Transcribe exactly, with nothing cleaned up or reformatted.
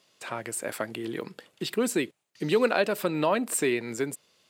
Tagesevangelium. Ich grüße Sie. Im jungen Alter von neunzehn sind